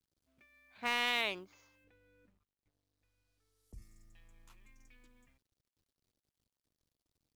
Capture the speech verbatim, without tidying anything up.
hands,